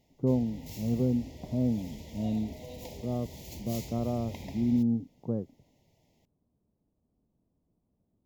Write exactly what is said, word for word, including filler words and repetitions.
Trong Heaven, Hang, and Prabhakara Jin Quek.